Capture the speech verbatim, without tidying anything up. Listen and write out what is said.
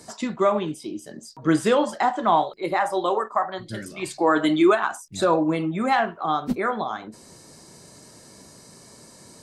Two growing seasons. Brazil's ethanol, it has a lower carbon intensity score than U S. Yeah. So when you have um, airlines